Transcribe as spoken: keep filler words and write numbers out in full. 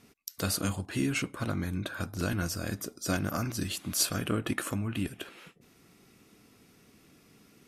Das Europäische Parlament hat seinerseits seine Ansichten zweideutig formuliert.